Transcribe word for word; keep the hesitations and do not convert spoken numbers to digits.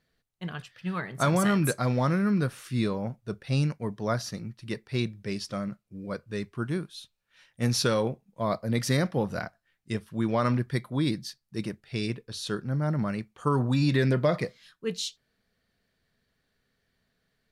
an entrepreneur. In some I want sense. him to, I wanted him to feel the pain or blessing to get paid based on what they produce. And so uh, an example of that, if we want them to pick weeds, they get paid a certain amount of money per weed in their bucket. Which